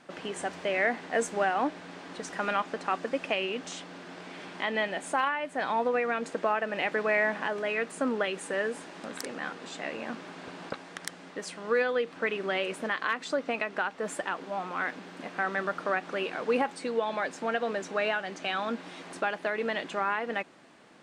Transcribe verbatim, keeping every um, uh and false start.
A piece up there as well, just coming off the top of the cage. And then the sides and all the way around to the bottom and everywhere, I layered some laces. Let's zoom out to show you. This really pretty lace, and I actually think I got this at Walmart, if I remember correctly. We have two Walmarts. One of them is way out in town. It's about a thirty minute drive, and I